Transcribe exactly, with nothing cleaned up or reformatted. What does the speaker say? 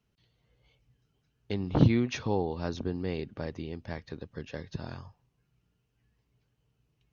An huge hole has been made by the impact of the projectile.